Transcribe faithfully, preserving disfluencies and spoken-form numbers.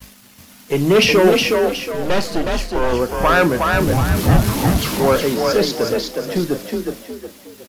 Initial, Initial message, message for a requirement, requirement for a system, system to the to the to the